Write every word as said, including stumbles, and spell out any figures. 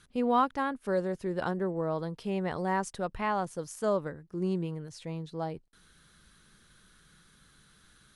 He walked on further through the underworld and came at last to a palace of silver, gleaming in the strange light.